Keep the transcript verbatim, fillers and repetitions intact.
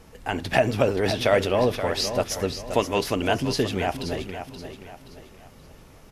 And it depends whether there is a charge at all, of course. That's the fun, most fundamental decision we have to make.